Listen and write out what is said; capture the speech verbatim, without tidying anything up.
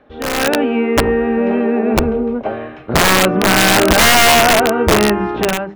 show you, 'cause my love is just